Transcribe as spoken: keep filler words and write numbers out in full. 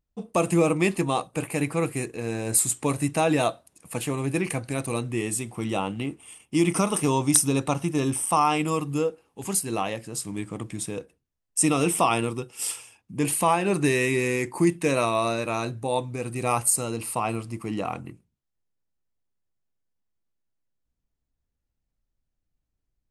particolarmente, ma perché ricordo che eh, su Sport Italia facevano vedere il campionato olandese in quegli anni. Io ricordo che avevo visto delle partite del Feyenoord, o forse dell'Ajax, adesso non mi ricordo più se... Sì, no, del Feyenoord. Del Feyenoord e Quit era, era il bomber di razza del Feyenoord di quegli anni.